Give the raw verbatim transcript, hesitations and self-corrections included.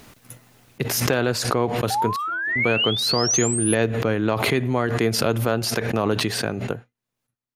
Its telescope was constructed by a consortium led by Lockheed Martin's Advanced Technology Center.